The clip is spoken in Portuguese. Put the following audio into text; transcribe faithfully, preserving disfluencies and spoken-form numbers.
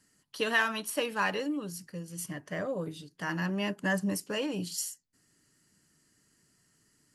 Que eu realmente sei várias músicas, assim, até hoje. Tá na minha, nas minhas playlists.